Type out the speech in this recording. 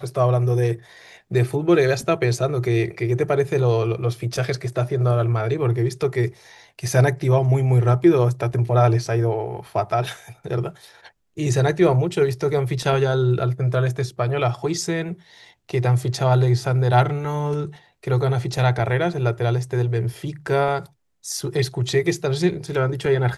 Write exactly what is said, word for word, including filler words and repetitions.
estado hablando de, de fútbol y había estado pensando que, que qué te parece lo- lo- los fichajes que está haciendo ahora el Madrid, porque he visto que, que se han activado muy, muy rápido. Esta temporada les ha ido fatal, ¿verdad? Y se han activado mucho. He visto que han fichado ya al, al central este español, a Huijsen, que te han fichado a Alexander Arnold, creo que van a fichar a Carreras, el lateral este del Benfica. Su- Escuché que está, no sé si, si lo han dicho ahí en